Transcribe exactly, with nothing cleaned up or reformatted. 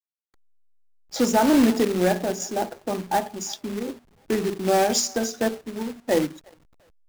Zusammen mit dem Rapper Slug von Atmosphere bildet Murs das Rap-Duo Fate.